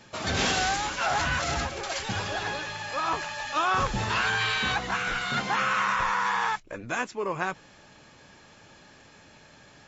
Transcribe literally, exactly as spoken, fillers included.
And that's what'll happen.